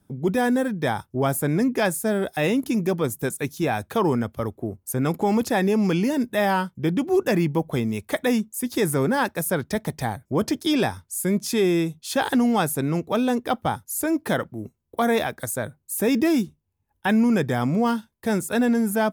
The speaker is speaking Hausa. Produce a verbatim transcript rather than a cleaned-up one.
gudanar da wasannin gasar a yankin Gabas ta Tsakiya karo na farko, sannan kuma mutane miliyan ɗaya da dubu ɗari bakwai ne kaɗai suke zaune a ƙasar ta Qatar. Wataƙila sun ce sha'anin wasannin ƙwallon ƙafa sun karɓu ƙwarai a ƙasar, sai dai an nuna damuwa kan tsananin zafi